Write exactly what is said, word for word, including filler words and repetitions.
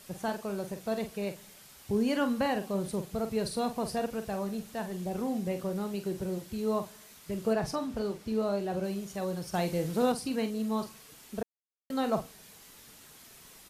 conversar con los sectores que pudieron ver con sus propios ojos ser protagonistas del derrumbe económico y productivo, del corazón productivo de la provincia de Buenos Aires. Nosotros sí venimos recorriendo los